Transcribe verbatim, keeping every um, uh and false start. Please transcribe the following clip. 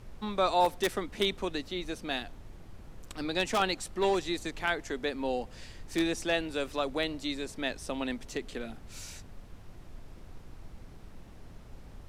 Number of different people that Jesus met. And we're going to try and explore Jesus' character a bit more through this lens of like when Jesus met someone in particular.